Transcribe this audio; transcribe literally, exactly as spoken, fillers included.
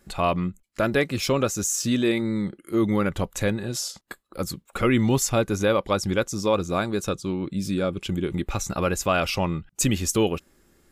haben, dann denke ich schon, dass das Ceiling irgendwo in der Top zehn ist. Also Curry muss halt dasselbe abreißen wie letzte Saison, das sagen wir jetzt halt so easy, ja, wird schon wieder irgendwie passen, aber das war ja schon ziemlich historisch.